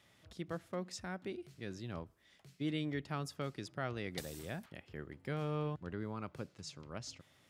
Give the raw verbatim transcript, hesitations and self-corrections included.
keep our folks happy, because, you know, feeding your townsfolk is probably a good idea. Yeah, here we go. Where do we want to put this restaurant?